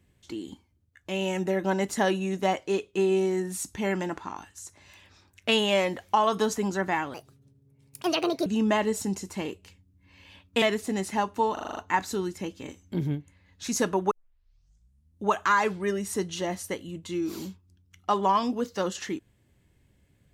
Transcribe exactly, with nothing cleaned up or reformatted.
and they're going to tell you that it is perimenopause, and all of those things are valid. And they're going to give you medicine to take. If medicine is helpful, uh, absolutely take it. Mm-hmm. She said, but what, what I really suggest that you do, along with those treatments,